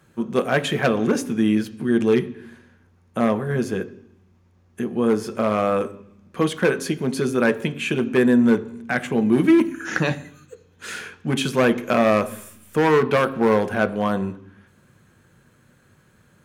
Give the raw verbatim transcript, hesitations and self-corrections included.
I actually had a list of these, weirdly. Uh, where is it? It was uh, post-credit sequences that I think should have been in the actual movie, which is like uh, Thor Dark World had one.